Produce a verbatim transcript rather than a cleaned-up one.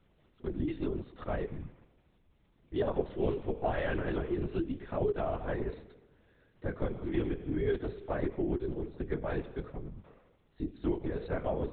und ließe uns treiben. Wir aber fuhren vorbei an einer Insel, die Kauda heißt. Da konnten wir mit Mühe das Beiboot in unsere Gewalt bekommen. Sie zogen es heraus